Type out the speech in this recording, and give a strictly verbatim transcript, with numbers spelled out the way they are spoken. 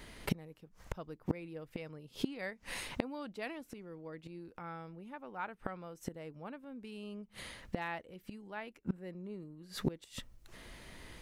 Connecticut Public Radio family here, and we'll generously reward you. Um, we have a lot of promos today, one of them being that if you like the news, which